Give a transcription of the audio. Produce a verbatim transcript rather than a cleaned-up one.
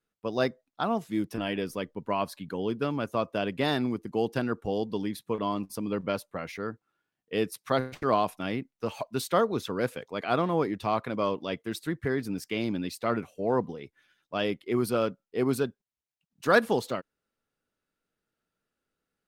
But like, I don't view tonight as like Bobrovsky goalied them. I thought that again, with the goaltender pulled, the Leafs put on some of their best pressure. It's pressure off night. The the start was horrific. Like, I don't know what you're talking about. Like, there's three periods in this game and they started horribly. Like, it was a, it was a dreadful start.